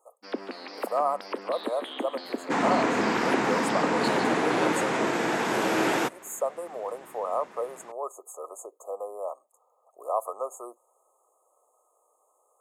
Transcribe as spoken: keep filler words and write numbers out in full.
If not, we'd love to have you come and visit us. It's Sunday morning for our praise and worship service at ten a.m. We offer nursery...